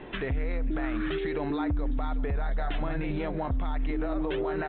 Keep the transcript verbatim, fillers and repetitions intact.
The headbang, treat them like a bop it. I got money in one pocket, other one